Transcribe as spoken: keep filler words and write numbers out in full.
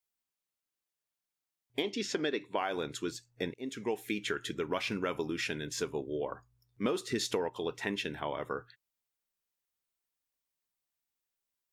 Anti-Semitic violence was an integral feature to the Russian Revolution and Civil War. Most historical attention, however,